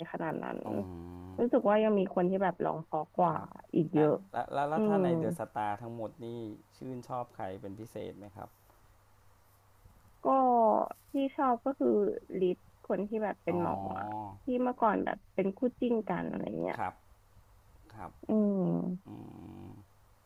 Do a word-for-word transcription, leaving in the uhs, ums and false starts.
ขนาดนั้นรู้สึกว่ายังมีคนที่แบบร้องเพราะกว่าอีกเยอะแล้วแล้วแล้วถ้าในเดอะสตาร์ทั้งหมดนี่ชื่นชอบใครเป็นพิเศษไหมครับก็ที่ชอบก็คือลิศคนที่แบบเป็นหมอที่เมื่อก่อนแบบเป็นคู่จิ้นกันอะไรเงี้ยครับครับอืมอืม